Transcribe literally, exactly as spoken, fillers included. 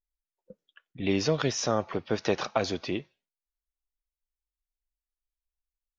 Les engrais simples peuvent être azotés.